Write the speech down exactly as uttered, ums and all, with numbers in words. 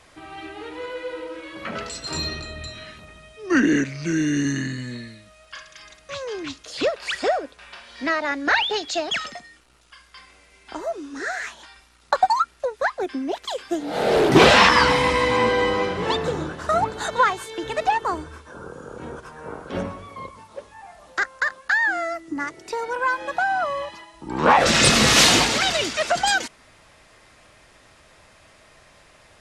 Minnie! Mm, cute suit. Not on my paycheck. Oh, my. Oh, what would Mickey think? Mickey! Oh, why, speak of the devil. Uh-uh-uh. Not till we're on the boat. Minnie, it's a monster!